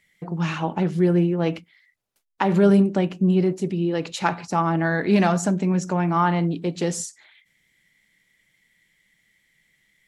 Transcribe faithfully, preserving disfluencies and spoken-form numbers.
wow, I really like, I really like needed to be like checked on, or, you know, something was going on, and it just,